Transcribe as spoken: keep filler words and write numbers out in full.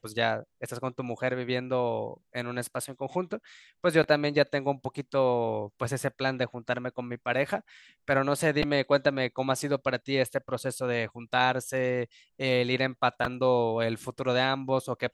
pues ya estás con tu mujer viviendo en un espacio en conjunto, pues yo también ya tengo un poquito, pues ese plan de juntarme con mi pareja, pero no sé, dime, cuéntame cómo ha sido para ti este proceso de juntarse, el ir empatando el futuro de ambos o qué